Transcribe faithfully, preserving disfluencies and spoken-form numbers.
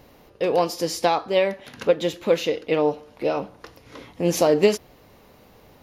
it wants to stop there, but just push it, it'll go. And slide this.